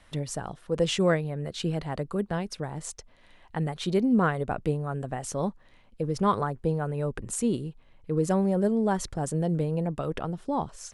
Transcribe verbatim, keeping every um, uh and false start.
herself with assuring him that she had had a good night's rest, and that she didn't mind about being on the vessel. It was not like being on the open sea. It was only a little less pleasant than being in a boat on the Floss.